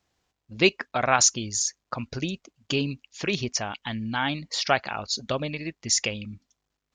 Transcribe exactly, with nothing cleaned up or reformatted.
Vic Oreski's complete game three-hitter and nine strikeouts dominated this game.